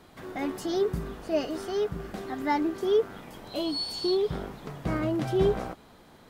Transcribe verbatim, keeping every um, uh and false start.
thirteen, sixteen, seventeen, eighteen, nineteen.